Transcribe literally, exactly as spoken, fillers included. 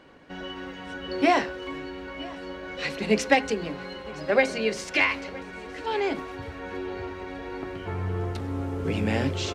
Yeah. Yeah. I've been expecting you. The rest of you scat. Come on in. Rematch?